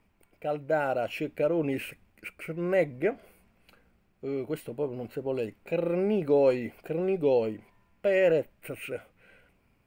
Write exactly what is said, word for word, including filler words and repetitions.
Caldara, Ceccaroni, Schnegg, uh, questo proprio non si può leggere, Crnigoi, Crnigoi, Perez,